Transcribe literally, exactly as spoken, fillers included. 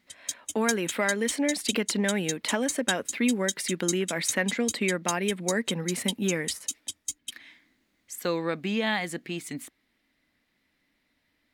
Orly, for our listeners to get to know you, tell us about three works you believe are central to your body of work in recent years. So Rabia is a piece in